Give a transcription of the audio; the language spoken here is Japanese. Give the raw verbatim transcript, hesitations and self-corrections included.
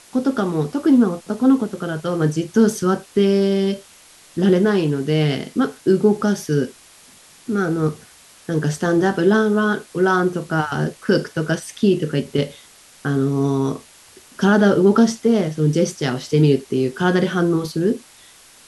子とかも、特にまあ男の子とかだと、まあ、じっと座ってられないので、まあ、動かす。まあ、あの、なんかスタンドアップ、ラン、ラン、ランとか、クックとか、スキーとか言って、あのー体を動かして、そのジェスチャーをしてみるっていう、体で反応する。